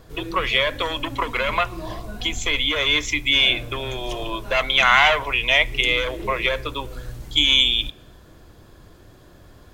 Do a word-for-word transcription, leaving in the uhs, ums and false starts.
do projeto ou do programa, que seria esse de, do, da minha árvore, né? Que é o projeto do, que